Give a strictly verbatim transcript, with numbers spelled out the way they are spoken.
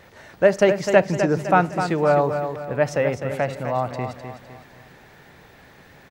Let's take a step into the fantasy world of S A A Professional Artist.